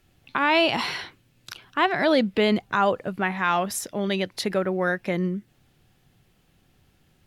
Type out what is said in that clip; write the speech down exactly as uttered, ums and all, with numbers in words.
I I haven't really been out of my house, only to go to work and